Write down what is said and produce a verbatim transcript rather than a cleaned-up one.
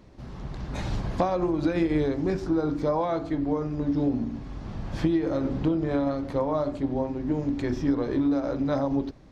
قالوا زي مثل الكواكب والنجوم، في الدنيا كواكب ونجوم كثيرة إلا أنها مت